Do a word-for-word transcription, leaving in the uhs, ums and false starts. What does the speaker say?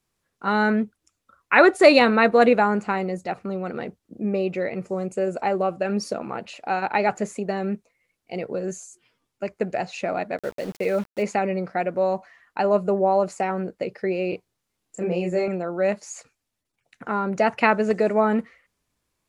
Um, I would say, yeah, My Bloody Valentine is definitely one of my major influences. I love them so much. Uh, I got to see them, and it was like the best show I've ever been to. They sounded incredible. I love the wall of sound that they create. It's amazing. Their riffs. Um, Death Cab is a good one.